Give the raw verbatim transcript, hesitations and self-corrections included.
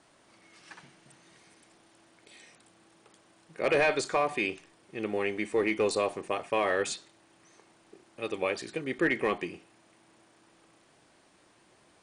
Gotta have his coffee in the morning before he goes off and fight fires. Otherwise he's going to be pretty grumpy.